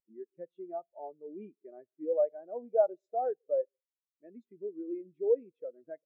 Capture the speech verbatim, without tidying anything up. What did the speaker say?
You're catching up on the week, and I feel like, I know we got to start, but man, these people really enjoy each other. In fact,